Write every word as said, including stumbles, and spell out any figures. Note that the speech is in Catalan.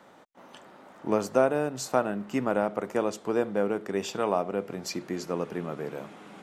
Les d'ara ens fan enquimerar perquè les podem veure créixer a l'arbre a principis de la primavera.